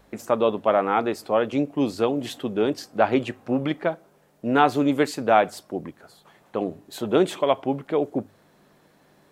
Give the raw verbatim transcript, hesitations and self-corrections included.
Estadual do Paraná da história de inclusão de estudantes da rede pública nas universidades públicas. Então, estudante de escola pública ocupando